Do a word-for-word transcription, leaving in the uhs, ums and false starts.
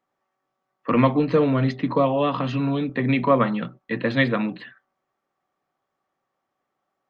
Formakuntza humanistikoagoa jaso nuen teknikoa baino, eta ez naiz damutzen.